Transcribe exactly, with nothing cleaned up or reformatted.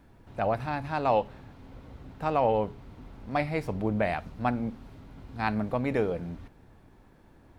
แต่ว่าถ้าถ้าเราถ้าเราไม่ให้สมบูรณ์แบบมันงานมันก็ไม่เดิน